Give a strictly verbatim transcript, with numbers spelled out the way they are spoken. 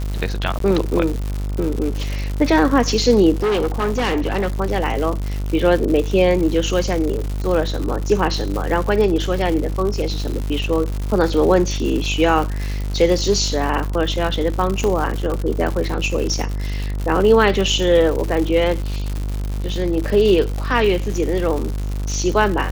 类似这样的不同。嗯嗯嗯嗯，那这样的话，其实你都有个框架，你就按照框架来咯。比如说每天你就说一下你做了什么，计划什么，然后关键你说一下你的风险是什么，比如说碰到什么问题需要谁的支持啊，或者需要谁的帮助啊，这种可以在会上说一下。然后另外就是我感觉就是你可以跨越自己的那种习惯吧，